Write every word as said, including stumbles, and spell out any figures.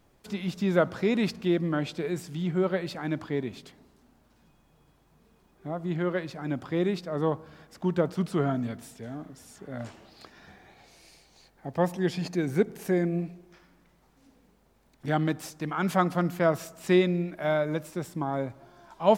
die ich dieser Predigt geben möchte, ist, wie höre ich eine Predigt? Ja, wie höre ich eine Predigt? Also ist gut dazu zu hören jetzt. Ja. Das, äh, Apostelgeschichte siebzehn, wir haben mit dem Anfang von Vers zehn äh, letztes Mal aufgehört.